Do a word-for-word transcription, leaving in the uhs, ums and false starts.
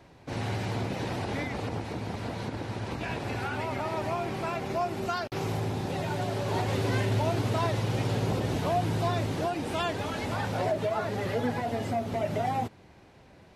Everybody, somebody down.